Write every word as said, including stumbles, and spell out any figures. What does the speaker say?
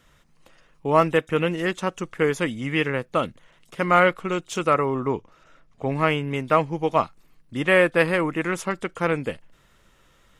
오한 대표는 일 차 투표에서 이 위를 했던 케말 클루츠다로울루 공화인민당 후보가 미래에 대해 우리를 설득하는데